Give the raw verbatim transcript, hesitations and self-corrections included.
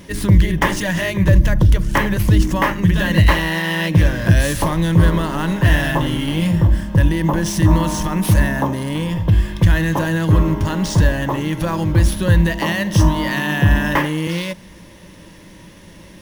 Ist und geht dich erhängen, dein Taktgefühl ist nicht vorhanden wie deine Angles. Ey, fangen wir mal an, Annie. Dein Leben besteht nur Schwanz, Annie. Keine deiner runden Punch, Annie. Warum bist du in der Entry, Annie?